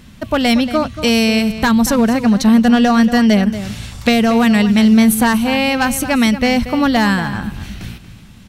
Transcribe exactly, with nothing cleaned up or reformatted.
Polémico, eh, estamos seguros de que mucha gente no lo va a entender, pero bueno, el, el mensaje básicamente es como la